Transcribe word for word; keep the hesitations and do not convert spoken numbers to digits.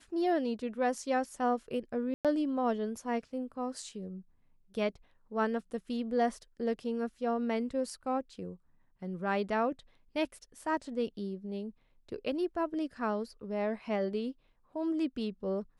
You need to dress yourself in a really modern cycling costume. Get one of the feeblest looking of your men to escort you, and ride out next Saturday evening to any public house where healthy, homely people